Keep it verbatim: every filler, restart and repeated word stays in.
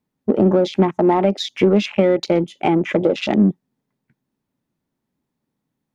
English, mathematics, Jewish heritage, and tradition.